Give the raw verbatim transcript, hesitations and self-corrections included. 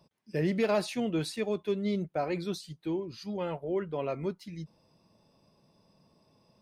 La libération de sérotonine par exocytose joue un rôle dans la motilité.